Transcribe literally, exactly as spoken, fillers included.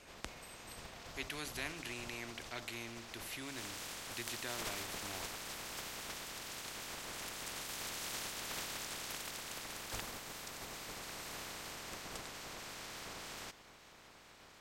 It was then renamed again to Funan Digita Life Mall.